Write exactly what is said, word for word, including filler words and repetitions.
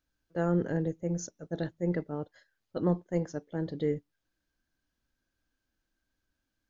down only things that I think about, but not things I plan to do.